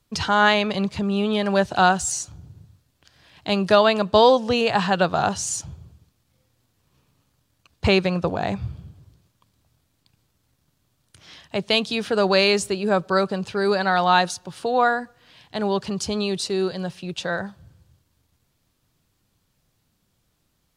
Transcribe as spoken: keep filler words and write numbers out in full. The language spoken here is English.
time in communion with us and going boldly ahead of us, paving the way. I thank you for the ways that you have broken through in our lives before and will continue to in the future.